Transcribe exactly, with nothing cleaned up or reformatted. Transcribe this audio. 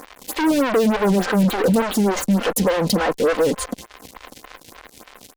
Stealing Baby Boom is going to eventually sneak its way into my favorites.